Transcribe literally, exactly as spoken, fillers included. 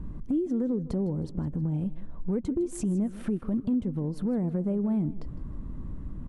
These little doors, by the way, were to be seen at frequent intervals wherever they went.